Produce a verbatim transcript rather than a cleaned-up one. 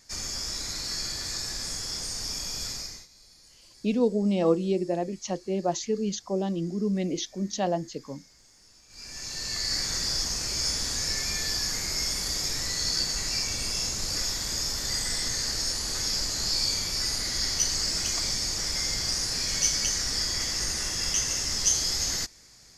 Hiru gune horiek darabiltzate baserri eskolan ingurumen hezkuntza lantzeko.